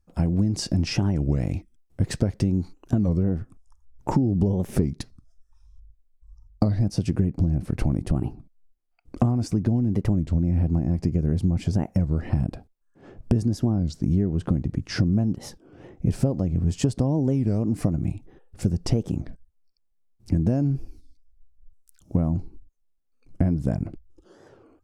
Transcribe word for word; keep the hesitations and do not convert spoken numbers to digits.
I wince and shy away, expecting another cruel blow of fate. I had such a great plan for twenty twenty. Honestly, going into twenty twenty, I had my act together as much as I ever had. Business-wise, the year was going to be tremendous. It felt like it was just all laid out in front of me for the taking. And then, well, and then.